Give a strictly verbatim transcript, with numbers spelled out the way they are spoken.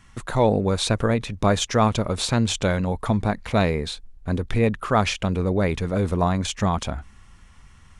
of coal were separated by strata of sandstone or compact clays, and appeared crushed under the weight of overlying strata.